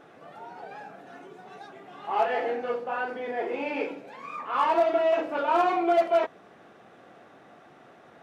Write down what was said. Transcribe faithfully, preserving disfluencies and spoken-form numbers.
अरे हिंदुस्तान भी नहीं, आलम इस्लाम में तो